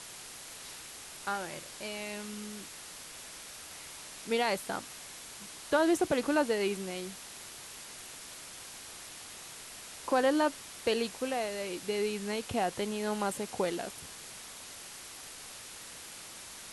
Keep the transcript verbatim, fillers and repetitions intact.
A ver, em, mira esta. ¿Tú has visto películas de Disney? ¿Cuál es la película de, de Disney que ha tenido más secuelas?